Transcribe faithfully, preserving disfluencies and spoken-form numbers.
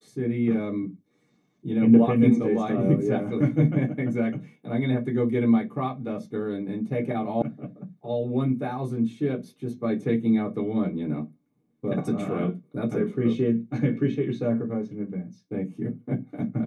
city, um, you know, blocking the light. Style, exactly. Yeah. Exactly. And I'm going to have to go get in my crop duster and, and take out all all one thousand ships just by taking out the one, you know. Well, That's a trope. Uh, That's I a appreciate trope. I appreciate your sacrifice in advance. Thank you.